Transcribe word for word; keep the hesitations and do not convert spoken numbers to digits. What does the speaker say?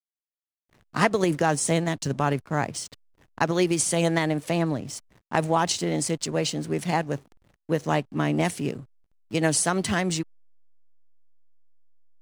I believe God's saying that to the body of Christ. I believe he's saying that in families. I've watched it in situations we've had with, with like my nephew. You know, sometimes you